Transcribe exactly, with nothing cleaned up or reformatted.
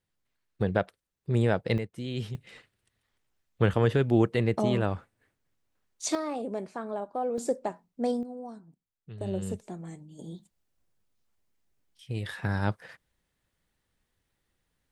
เหมือนแบบมีแบบ energy เหมือนเขามาช่วยบูสต์ อ๋อ energy เราใช่เหมือนฟังแล้วก็รู้สึกแบบไม่ง่วงอืจะรู้สึกปมระมาณนี้โอเคครับ